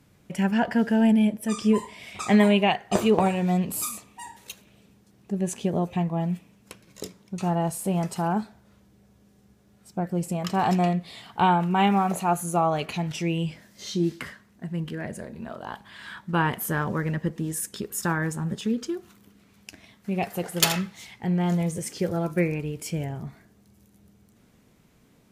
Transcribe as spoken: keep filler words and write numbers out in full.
to have hot cocoa in it. So cute. And then we got a few ornaments. Look at this cute little penguin. We got a Santa. Sparkly Santa. And then um, my mom's house is all like country chic. I think you guys already know that. But so we're going to put these cute stars on the tree too. We got six of them. And then there's this cute little birdie too.